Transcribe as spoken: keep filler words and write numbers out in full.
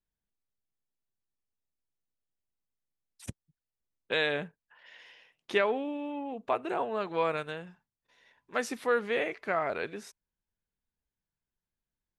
É, que é o padrão agora, né? Mas se for ver, cara, eles